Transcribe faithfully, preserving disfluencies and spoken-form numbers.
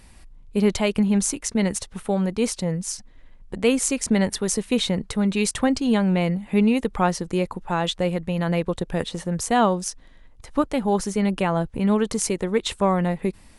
It had taken him six minutes to perform the distance, but these six minutes were sufficient to induce twenty young men who knew the price of the equipage they had been unable to purchase themselves to put their horses in a gallop in order to see the rich foreigner who